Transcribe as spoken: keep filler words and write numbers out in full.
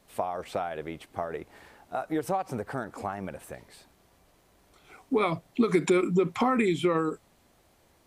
far side of each party. Uh, your thoughts on the current climate of things? Well, look at the, the parties are